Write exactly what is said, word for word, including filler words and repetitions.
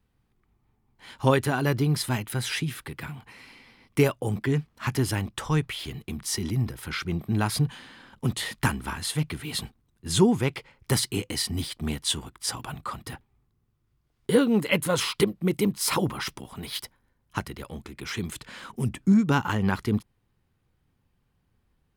Heute allerdings war etwas schiefgegangen. Der Onkel hatte sein Täubchen im Zylinder verschwinden lassen, und dann war es weg gewesen. So weg, dass er es nicht mehr zurückzaubern konnte. »Irgendetwas stimmt mit dem Zauberspruch nicht«, hatte der Onkel geschimpft und überall nach dem